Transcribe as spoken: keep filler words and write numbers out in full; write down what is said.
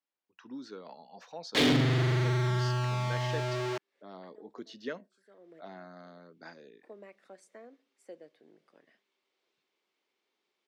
ou Toulouse euh, en, en France, qu'on achète euh, au quotidien, euh, bah,